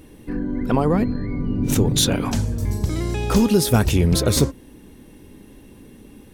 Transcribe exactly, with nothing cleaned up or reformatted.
Am I right? Thought so. Cordless vacuums are